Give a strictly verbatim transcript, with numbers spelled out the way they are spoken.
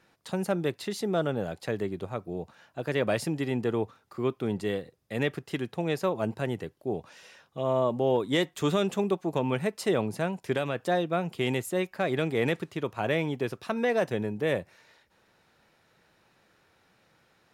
천삼백칠십만 원에 낙찰되기도 하고 아까 제가 말씀드린 대로 그것도 이제 엔에프티를 통해서 완판이 됐고 어, 뭐 옛 조선 총독부 건물 해체 영상, 드라마 짤방, 개인의 셀카 이런 게 엔에프티로 발행이 돼서 판매가 되는데